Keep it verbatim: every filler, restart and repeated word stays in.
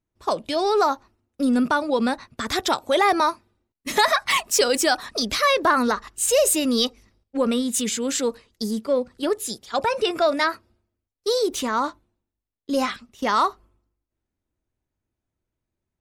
跑丢了，你能帮我们把它找回来吗？哈哈，球球，你太棒了，谢谢你。我们一起数数，一共有几条斑点狗呢？一条，两条。